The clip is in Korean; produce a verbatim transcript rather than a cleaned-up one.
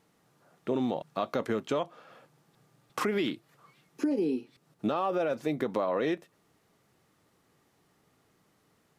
또는 뭐 아까 배웠죠? pretty. pretty. Now that I think about it,